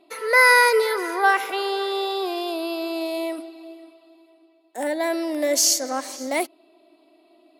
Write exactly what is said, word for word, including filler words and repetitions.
الرحمن الرحيم ألم نشرح لك